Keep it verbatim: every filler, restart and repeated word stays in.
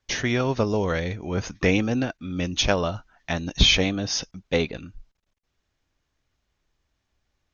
Trio Valore with Damon Minchella and Seamus Bagan.